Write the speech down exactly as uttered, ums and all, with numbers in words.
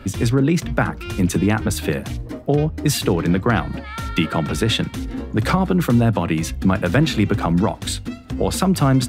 is released back into the atmosphere, or is stored in the ground. Decomposition. The carbon from their bodies might eventually become rocks, or sometimes